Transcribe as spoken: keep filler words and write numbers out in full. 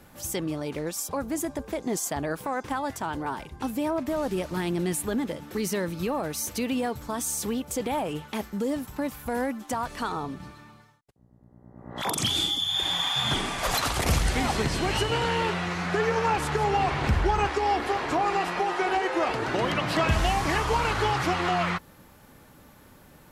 simulators, or visit the fitness center for a Peloton ride. Availability at Langham is limited. Reserve your Studio Plus suite today at live preferred dot com. Beasley switching in! The U S go up! What a goal from Carlos Bocanegra! Boyd will try a long hit. What a goal from Lloyd!